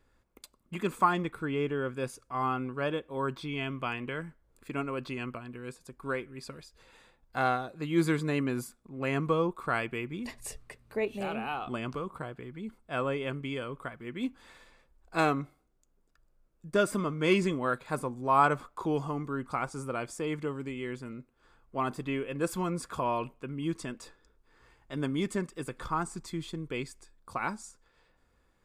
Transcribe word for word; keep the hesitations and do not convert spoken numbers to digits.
You can find the creator of this on Reddit or G M Binder. If you don't know what G M Binder is, it's a great resource. Uh, the user's name is Lambo Crybaby. That's a great name. Shout out. Lambo Crybaby. L A M B O Crybaby. Um, does some amazing work. Has a lot of cool homebrewed classes that I've saved over the years and wanted to do. And this one's called The Mutant. And The Mutant is a Constitution-based class.